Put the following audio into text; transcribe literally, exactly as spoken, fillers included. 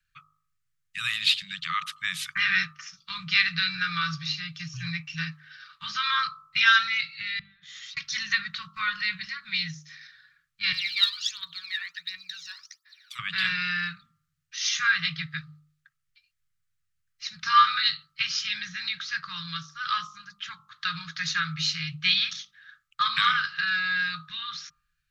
Ya da ilişkindeki artık neyse. Evet, o geri dönülemez bir şey kesinlikle. O zaman yani e, şu şekilde bir toparlayabilir miyiz? Yani yanlış olduğum yerde beni düzelt. Tabii ki. Ee, şöyle gibi. Şimdi tahammül eşiğimizin yüksek olması aslında çok da muhteşem bir şey değil. Ama e, bu